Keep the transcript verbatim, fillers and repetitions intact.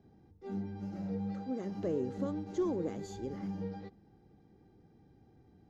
突然北风骤然袭来，